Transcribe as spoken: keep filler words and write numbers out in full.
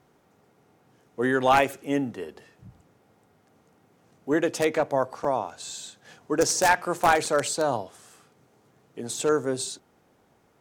where your life ended. We're to take up our cross. We're to sacrifice ourselves in service